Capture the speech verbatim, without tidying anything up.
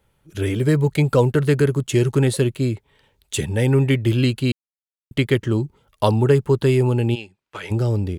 Railway booking counter దగ్గరకు చేరుకునేసరికి చెన్నై నుండి ఢిల్లీకి టిక్కెట్లు అమ్ముడైపోతాయేమోనని భయంగా ఉంది.